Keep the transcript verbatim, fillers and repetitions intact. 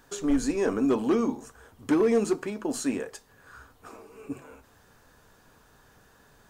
Museum in the Louvre. Billions of people see it.